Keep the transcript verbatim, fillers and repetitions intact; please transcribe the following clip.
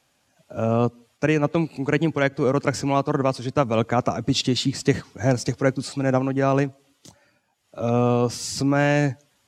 Tady na tom konkrétním projektu Euro Truck Simulator dva, což je ta velká, ta epičtější z těch her, z těch projektů, co jsme nedávno dělali, jsme